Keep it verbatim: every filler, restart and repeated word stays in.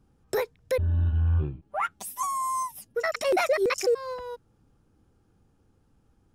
But, but... Whoopsies!